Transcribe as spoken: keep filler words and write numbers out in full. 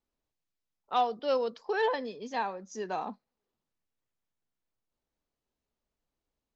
哦，对，我推了你一下，我记得。